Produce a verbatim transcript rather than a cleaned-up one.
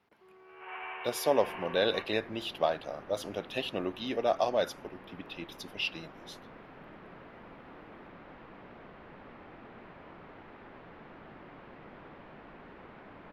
Das Solow-Modell erklärt nicht weiter, was unter Technologie oder Arbeitsproduktivität zu verstehen ist.